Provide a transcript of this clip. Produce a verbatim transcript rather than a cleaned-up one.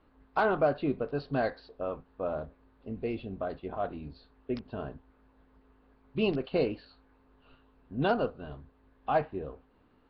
I don't know about you, but this smacks of uh, invasion by jihadis big time. Being the case, none of them, I feel,